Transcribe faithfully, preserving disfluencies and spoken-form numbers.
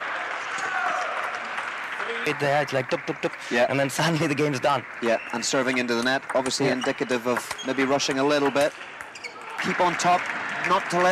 The edge, like tup, tup, tup, yeah. And then suddenly the game's done. Yeah, and serving into the net, obviously yeah. indicative of maybe rushing a little bit. Keep on top, not to let